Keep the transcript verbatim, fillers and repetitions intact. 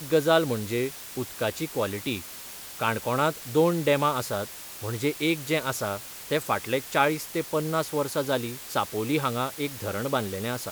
गजाल म्हणजे उदकाची कॉलिटी काणकोणांत दोन डॅमां आसात म्हणजे एक जें आसा तें फाटले चाळीस ते पन्नास वर्सां जालीं चापोली हांगा एक धरण बांदलेलें आसा